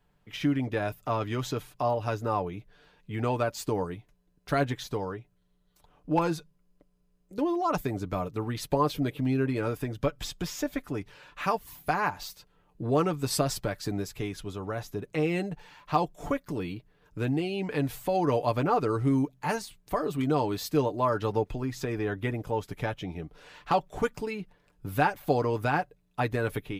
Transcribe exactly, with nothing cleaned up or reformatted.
shooting death of Yusuf al-Haznawi, you know that story, tragic story, was there was a lot of things about it, the response from the community and other things, but specifically how fast one of the suspects in this case was arrested and how quickly the name and photo of another who, as far as we know, is still at large, although police say they are getting close to catching him, how quickly that photo, that identification